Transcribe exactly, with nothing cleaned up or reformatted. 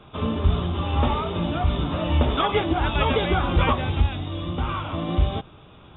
Don't get back. Don't get back.